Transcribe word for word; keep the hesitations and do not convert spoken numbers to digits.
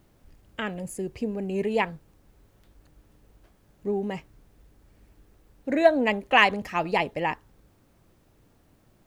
อ่านหนังสือพิมพ์วันนี้หรือยังรู้ไหมเรื่องนั้นกลายเป็นข่าวใหญ่ไปละ